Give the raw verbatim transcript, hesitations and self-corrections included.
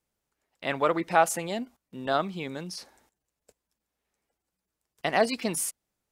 And what are we passing in? Num humans. And as you can see,